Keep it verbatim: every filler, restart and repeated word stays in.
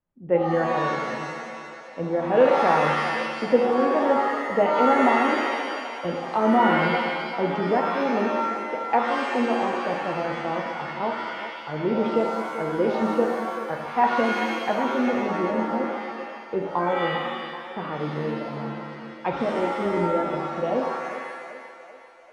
then you're ahead of the crowd. And you're ahead of the crowd because believe in this, that in our mind and our mind are directly linked to every single aspect of ourselves, our health, our leadership, our relationships, our passion, everything that we do in life is all linked to how we do it. I can't wait for you to meet us today.